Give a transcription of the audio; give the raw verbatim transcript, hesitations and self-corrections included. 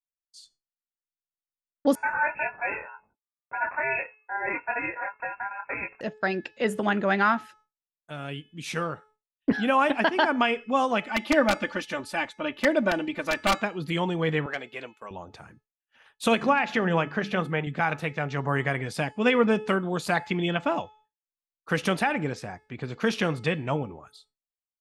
Well, if Frank is the one going off. Uh, sure. You know, I, I think I might, well, like, I care about the Chris Jones sacks, but I cared about him because I thought that was the only way they were going to get him for a long time. So, like, last year when you're like, Chris Jones, man, you got to take down Joe Burrow, you got to get a sack. Well, they were the third worst sack team in the N F L. Chris Jones had to get a sack because if Chris Jones did, no one was.